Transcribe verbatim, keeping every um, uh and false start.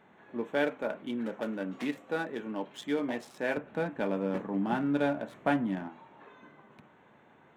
L'oferta independentista és una opció més certa que la de romandre a Espanya.